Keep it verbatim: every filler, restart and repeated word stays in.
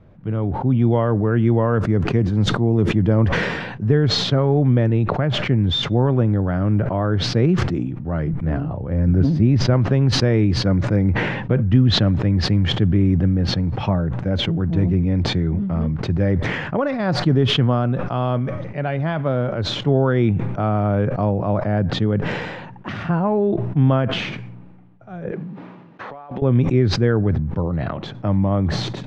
you know, who you are, where you are, if you have kids in school, if you don't. There's so many questions swirling around our safety right now. And the see something, say something, but do something seems to be the missing part. That's what we're digging into um, today. I want to ask you this, Siobhan, um, and I have a, a story uh, I'll, I'll add to it. How much uh, problem is there with burnout amongst